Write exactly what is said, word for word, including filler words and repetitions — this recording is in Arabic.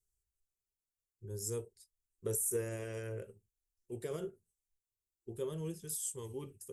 بالظبط. بس آه، وكمان وكمان ويل سميث مش موجود.